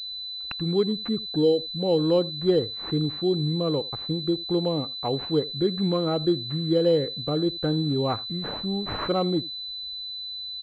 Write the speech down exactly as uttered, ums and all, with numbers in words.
tumodiki klɔ mɔlɔdiɛ senufo nimalɔ afi be klɔma awufuɛ be juma nga be di yɛlɛ balue tanyi yewa isu sramit